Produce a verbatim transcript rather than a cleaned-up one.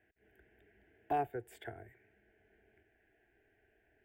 Off its time.